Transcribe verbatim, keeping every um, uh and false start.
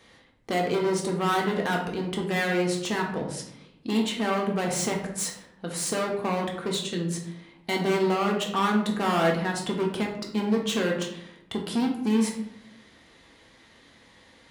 that it is divided up into various chapels, each held by sects of so-called Christians, and a large armed guard has to be kept in the church to keep these